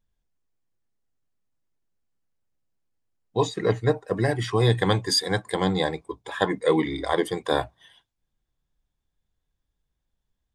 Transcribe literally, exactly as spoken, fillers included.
بص، الالفينات قبلها بشويه كمان، تسعينات كمان، يعني كنت حابب قوي، عارف انت.